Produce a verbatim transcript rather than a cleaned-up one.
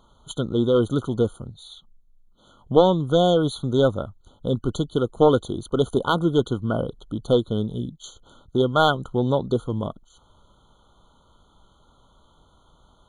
Constantly, there is little difference. One varies from the other in particular qualities, but if the aggregate of merit be taken in each, the amount will not differ much.